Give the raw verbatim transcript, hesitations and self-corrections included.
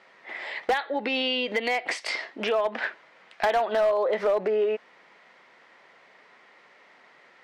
that will be the next job. I don't know if it'll be